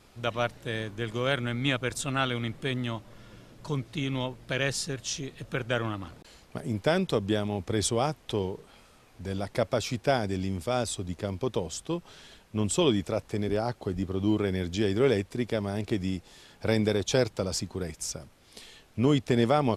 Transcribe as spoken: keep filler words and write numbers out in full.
Da parte del governo e mia personale un impegno continuo per esserci e per dare una mano. Ma intanto abbiamo preso atto della capacità dell'invaso di Campotosto non solo di trattenere acqua e di produrre energia idroelettrica, ma anche di rendere certa la sicurezza. Noi tenevamo